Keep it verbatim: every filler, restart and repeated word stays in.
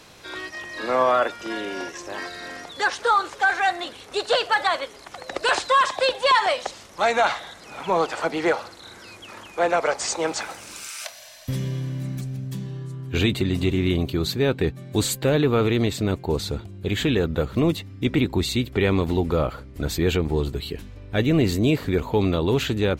Ну, артист, а? Да что он скаженный, детей подавит! Да что ж ты делаешь? Война! Молотов объявил. Война, братцы, с немцем. Жители деревеньки у Святы устали во время сенокоса, решили отдохнуть и перекусить прямо в лугах, на свежем воздухе. Один из них верхом на лошади